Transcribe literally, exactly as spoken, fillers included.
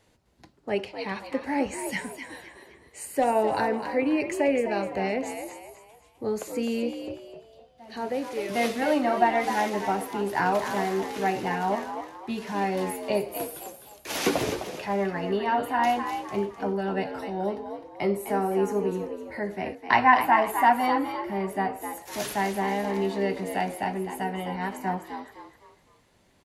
like, like half, half the price. The price. So, so I'm pretty I'm excited, excited about this. this. We'll, we'll see how they do. There's really no better time to bust these out than right now because it's kind of rainy outside and a little bit cold, and so these will be perfect. I got size seven because that's what size I am. I'm usually like a size seven to seven and a half, so